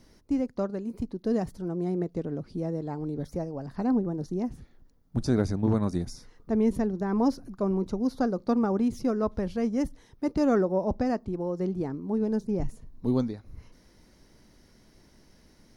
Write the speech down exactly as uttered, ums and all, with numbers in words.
director del Instituto de Astronomía y Meteorología de la Universidad de Guadalajara. Muy buenos días. Muchas gracias, muy buenos días. También saludamos con mucho gusto al doctor Mauricio López Reyes, meteorólogo operativo del I A M. Muy buenos días. Muy buen día.